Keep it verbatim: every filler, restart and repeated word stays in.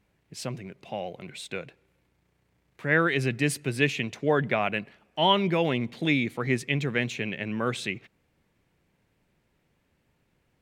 is something that Paul understood. Prayer is a disposition toward God, an ongoing plea for his intervention and mercy.